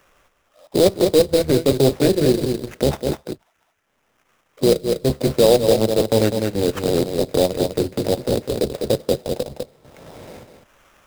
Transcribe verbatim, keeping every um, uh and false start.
Ouais, ouais, ouais, ouais, j'ai pas pensé, mais je pense que ouais, ouais, je pense que ça rentre dans notre façon d'être, on peut en faire quelques morceaux, ça va être très très sympa.